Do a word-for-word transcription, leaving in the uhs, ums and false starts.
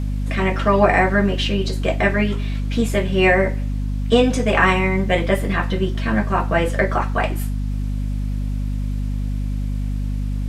kind of curl wherever. Make sure you just get every piece of hair into the iron, but it doesn't have to be counterclockwise or clockwise.